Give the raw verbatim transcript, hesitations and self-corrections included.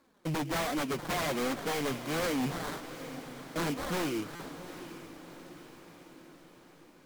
begotten of the Father, full of grace and truth.